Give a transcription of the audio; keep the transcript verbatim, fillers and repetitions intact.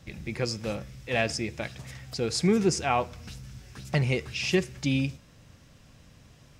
because of the it adds the effect. So smooth this out and hit Shift D